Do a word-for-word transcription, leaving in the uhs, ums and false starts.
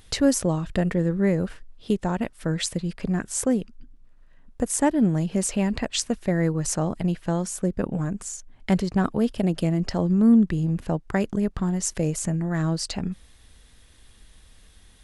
to his loft under the roof, he thought at first that he could not sleep. But suddenly his hand touched the fairy whistle, and he fell asleep at once, and did not waken again until a moonbeam fell brightly upon his face and aroused him.